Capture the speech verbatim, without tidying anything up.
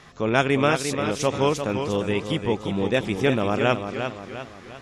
con lágrimas en los ojos, tanto de equipo como de afición navarra,